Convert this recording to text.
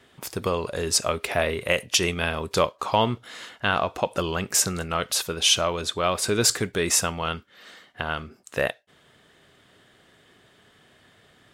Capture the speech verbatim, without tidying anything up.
comfortable.is.okay at gmail dot com. Uh, I'll pop the links in the notes for the show as well. So this could be someone um, that